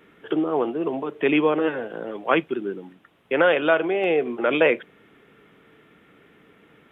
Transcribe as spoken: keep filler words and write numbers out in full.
மட்டும்தான் வந்து ரொம்ப தெளிவான வாய்ப்பு இருந்தது நம்மளுக்கு. ஏன்னா எல்லாருமே நல்ல